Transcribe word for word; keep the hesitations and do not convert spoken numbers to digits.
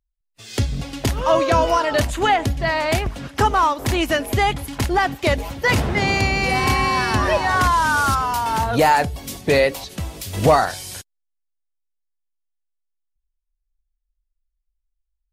Oh, y'all wanted a twist, eh? Come on, season six, let's get sick-me! Yeah. Yes, bitch, work.